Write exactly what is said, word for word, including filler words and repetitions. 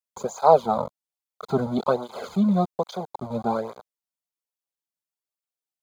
cesarza, który mi ani chwili odpoczynku nie daje.